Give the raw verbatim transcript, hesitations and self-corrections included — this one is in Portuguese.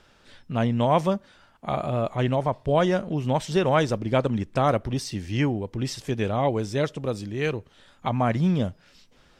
Na Inova, a, a Inova apoia os nossos heróis, a Brigada Militar, a Polícia Civil, a Polícia Federal, o Exército Brasileiro, a Marinha.